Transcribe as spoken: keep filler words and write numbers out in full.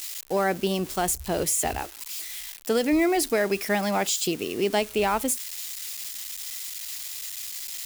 or a Beam Plus Post setup. The living room is where we currently watch T V. We'd like the office